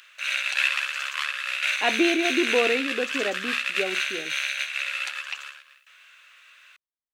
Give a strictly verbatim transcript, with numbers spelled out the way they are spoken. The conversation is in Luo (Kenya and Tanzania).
Abiriyo dibore yudo piero abich gi auchiel.